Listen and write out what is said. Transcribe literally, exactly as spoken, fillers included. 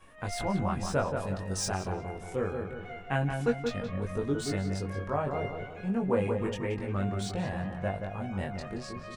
I swung myself into the saddle of the third, and flicked him with the loose ends of the bridle in a way which made him understand that I meant business.